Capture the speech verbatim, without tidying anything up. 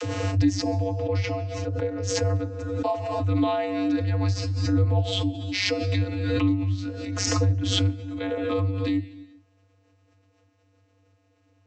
Décembre prochain qui s'appelle Servant of the Mind. Et bien voici le morceau Shotgun Blues, extrait de ce nouvel album des